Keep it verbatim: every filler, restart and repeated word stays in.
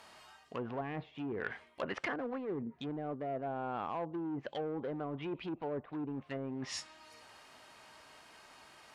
was last year. But it's kind of weird, you know, that uh, all these old M L G people are tweeting things.